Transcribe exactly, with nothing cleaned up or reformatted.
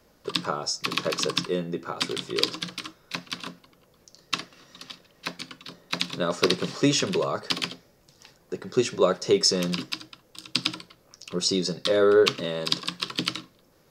the pass, the text that's in the password field. Now for the completion block, the completion block takes in, receives an error and